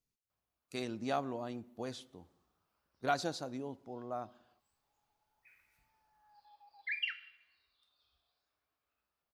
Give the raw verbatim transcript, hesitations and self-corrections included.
que el diablo ha impuesto. Gracias a Dios por la